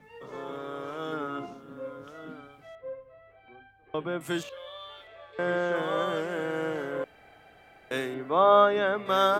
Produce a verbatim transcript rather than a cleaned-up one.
به فشار ای وای من